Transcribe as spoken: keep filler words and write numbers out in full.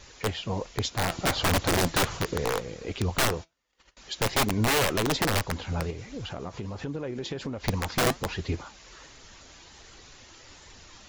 eso está absolutamente eh, equivocado. Es decir, no, la Iglesia no va contra nadie. O sea, la afirmación de la Iglesia es una afirmación positiva.